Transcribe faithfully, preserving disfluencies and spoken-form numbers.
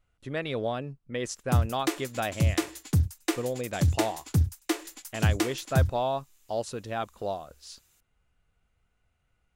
To many a one mayst thou not give thy hand, but only thy paw, and I wish thy paw also to have claws.